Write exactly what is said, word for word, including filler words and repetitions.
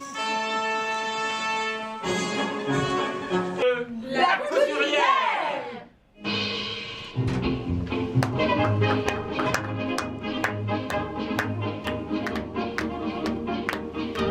La couturière.